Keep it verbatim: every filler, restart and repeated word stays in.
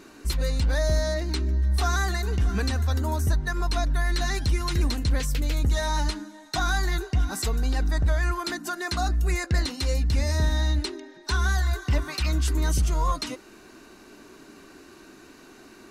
Baby, falling. Me never know said them of a girl like you. You impress me, girl. Falling. I saw me have a girl when me turn it back, we belly aching. All in every inch me a stroke it.